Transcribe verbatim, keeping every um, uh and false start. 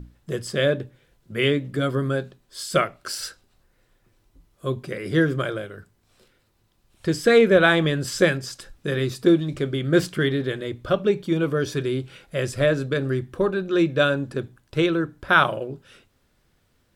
that said, "Big government sucks." Okay, here's my letter. To say that I'm incensed that a student can be mistreated in a public university, as has been reportedly done to Taylor Powell,